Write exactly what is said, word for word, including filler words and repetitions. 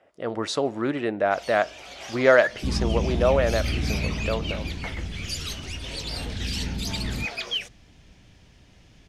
And we're so rooted in that, that we are at peace in what we know and at peace in what we don't know.